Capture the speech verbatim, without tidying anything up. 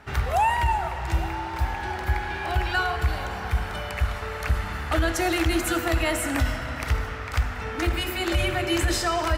Unglaublich. Und natürlich nicht zu vergessen, mit wie viel Liebe diese Show heute